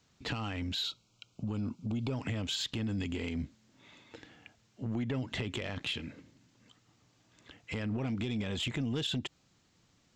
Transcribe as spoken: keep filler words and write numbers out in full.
times when we don't have skin in the game, we don't take action. And what I'm getting at is you can listen to